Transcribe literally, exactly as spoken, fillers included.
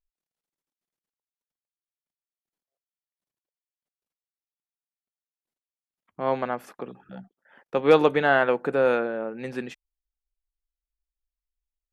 اه، ما انا افتكر. طب يلا بينا لو كده ننزل